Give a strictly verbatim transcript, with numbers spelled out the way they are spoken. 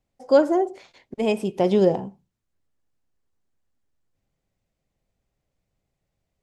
cosas, necesita ayuda.